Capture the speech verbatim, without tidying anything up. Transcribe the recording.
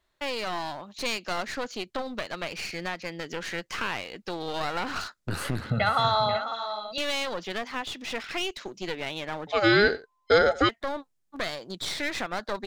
哎呦，这个说起东北的美食，那真的就是太多了。然后，然后，因为我觉得它是不是黑土地的原因呢？我觉得在东北你吃什么都比